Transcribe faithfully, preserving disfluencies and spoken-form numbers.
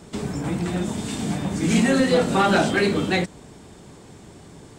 Middle is a father. Very good. Next.